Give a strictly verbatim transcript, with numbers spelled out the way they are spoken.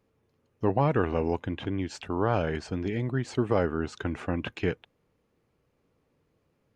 The water level continues to rise and the angry survivors confront Kit.